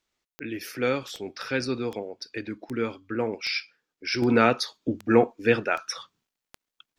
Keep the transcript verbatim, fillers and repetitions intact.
Les fleurs sont très odorantes et de couleur blanche, jaunâtre ou blanc verdâtre.